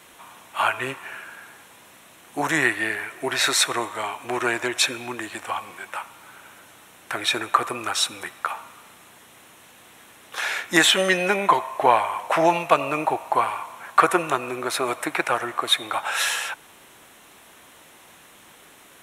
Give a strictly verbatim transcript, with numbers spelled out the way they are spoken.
아니, 우리에게 우리 스스로가 물어야 될 질문이기도 합니다. 당신은 거듭났습니까? 예수 믿는 것과 구원받는 것과 거듭났는 것은 어떻게 다를 것인가?